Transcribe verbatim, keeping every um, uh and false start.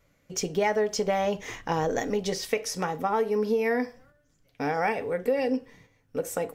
together today. Uh, let me just fix my volume here. All right, we're good. Looks like